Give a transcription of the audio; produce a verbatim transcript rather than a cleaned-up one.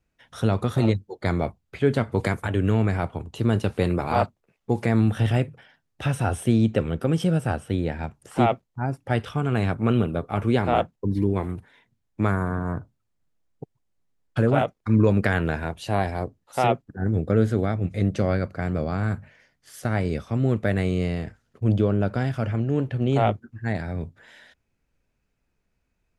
คือเราก็เคครับยเรียนโปรแกรมแบบพี่รู้จักโปรแกรม Arduino ไหมครับผมที่มันจะเป็นแบบว่าครับโปรแกรมคล้ายๆภาษา C แต่มันก็ไม่ใช่ภาษา C อะครับ C ครับ Python อะไรครับมันเหมือนแบบเอาทุกอย่างมาครับรวมๆมาเขาเรียกว่าครับทำรวมกันนะครับใช่ครับซึ่งตอนครับนั้นผมก็รู้สึกว่าผมเอนจอยกับการแบบว่าใส่ข้อมูลไปในหุ่นยนต์แล้วก็ให้เขาทำนู่นทำนี่ครับทำนั่นให้อะครับ